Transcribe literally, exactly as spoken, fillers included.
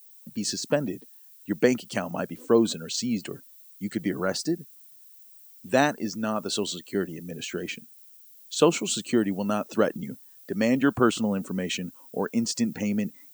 be suspended. Your bank account might be frozen or seized, or you could be arrested. That is not the Social Security Administration. Social Security will not threaten you, demand your personal information, or instant payment